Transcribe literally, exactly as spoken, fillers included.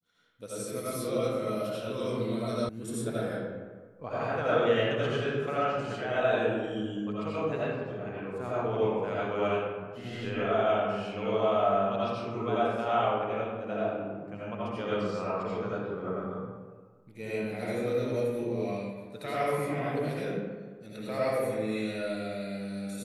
بس في نفس الوقت اشهد لهم ان انا مستمع. وحتى يعني انت مش لازم تتفرج عشان تشجع، لا الماتشات بتاعتكم بتبقى حلوه، فيها كوره وفيها اجوان، مفيش بقى مش اللي هو ماتش كله بقى دفاع وكلام من ده، لا كان الماتش جامد الصراحه، الماتشات بتاعتكم بتبقى جامده. جامد. عايز اقول لك برضه، آه، انت تعرف في معلومه كده، انت تعرف ان